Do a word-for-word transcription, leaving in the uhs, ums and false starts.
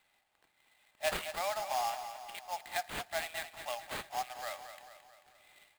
As he rode along, people kept spreading their cloaks on the road.